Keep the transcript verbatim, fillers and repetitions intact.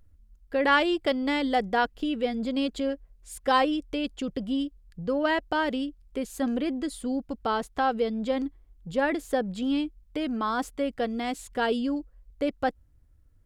कड़ाही कन्नै लद्दाखी व्यंजनें च स्काई ते चुटगी, दोऐ भारी ते समृद्ध सूप पास्ता व्यंजन, जड़ सब्जियें ते मास दे कन्नै स्काईयू ते पत्त